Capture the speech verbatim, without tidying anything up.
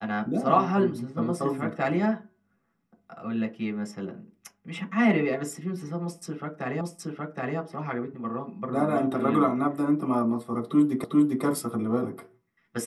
انا لا يا بصراحه عم المسلسلات انت المصري اللي اتفرجت بتهزر. عليها، اقول لك ايه مثلا، مش عارف يعني، بس في مسلسلات مصري اتفرجت عليها مصري اتفرجت عليها بصراحه عجبتني، بره بره لا لا انت برضو الرجل عناب ده انت ما ما اتفرجتوش، دي كرتوش، دي كارثة خلي بالك. بس